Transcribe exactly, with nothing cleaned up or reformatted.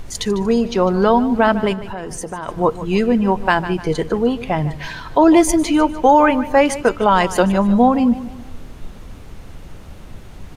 to read your long rambling posts about what you and your family did at the weekend, or listen to your boring Facebook lives on your morning